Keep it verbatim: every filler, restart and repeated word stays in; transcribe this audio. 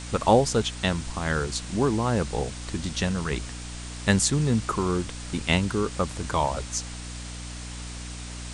But all such empires were liable to degenerate, and soon incurred the anger of the gods.